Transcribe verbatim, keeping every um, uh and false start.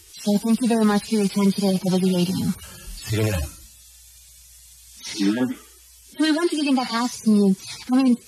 So thank you very much for your time today for the reading. See you again. See you again? So we want to get into asking you, I mean,